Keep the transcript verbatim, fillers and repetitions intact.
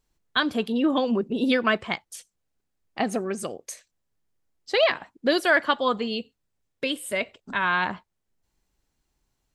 I'm taking you home with me. You're my pet as a result. So yeah, those are a couple of the basic uh,